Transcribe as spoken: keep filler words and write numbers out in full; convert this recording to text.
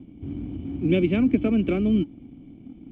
Me avisaron que estaba entrando un